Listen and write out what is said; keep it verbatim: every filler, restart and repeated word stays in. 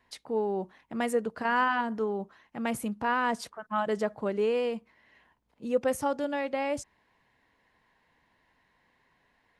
Tipo, é mais educado, é mais simpático na hora de acolher. E o pessoal do Nordeste,